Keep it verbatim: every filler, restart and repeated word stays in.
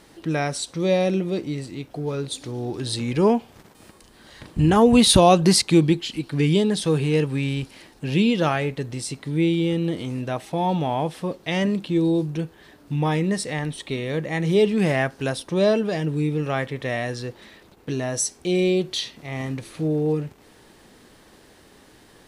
plus twelve is equals to zero. Now we solve this cubic equation. So here we rewrite this equation in the form of n cubed minus n squared, and here you have plus twelve and we will write it as plus eight and four